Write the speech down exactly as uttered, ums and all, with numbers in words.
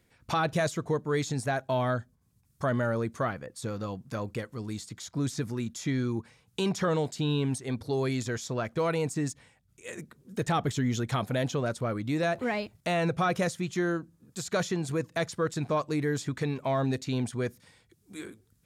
Podcasts are corporations that are primarily private, so they'll they'll get released exclusively to internal teams, employees, or select audiences. The topics are usually confidential. That's why we do that. Right. And the podcasts feature discussions with experts and thought leaders who can arm the teams with